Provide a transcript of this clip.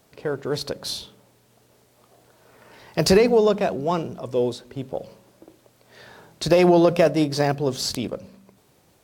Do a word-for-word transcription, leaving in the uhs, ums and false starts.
characteristics. And today we'll look at one of those people. Today we'll look at the example of Stephen.